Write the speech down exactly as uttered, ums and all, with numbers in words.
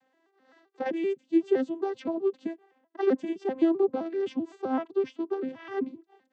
فرید یکی از اون بچه‌ها بود که البته یه کمی هم با بقیه‌شون فرق داشت و برای همین